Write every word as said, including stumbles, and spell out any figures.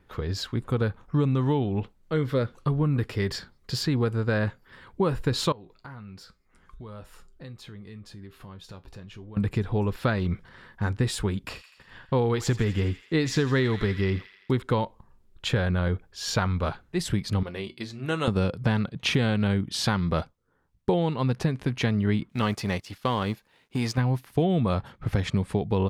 quiz, we've got to run the rule over a wonder kid to see whether they're worth their salt and worth entering into the five-star potential Wonder Kid Hall of Fame. And this week, oh, it's a biggie. It's a real biggie. We've got Cherno Samba. This week's nominee is none other than Cherno Samba. Born on the tenth of January nineteen eighty-five, he is now a former professional footballer